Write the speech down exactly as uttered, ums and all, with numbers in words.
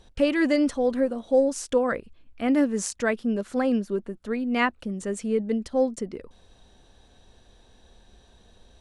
Peter then told her the whole story, and of his striking the flames with the three napkins as he had been told to do.